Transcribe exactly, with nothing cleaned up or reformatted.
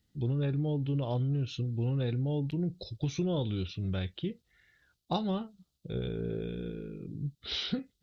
Bunun elma olduğunu anlıyorsun. Bunun elma olduğunun kokusunu alıyorsun belki. Ama ee,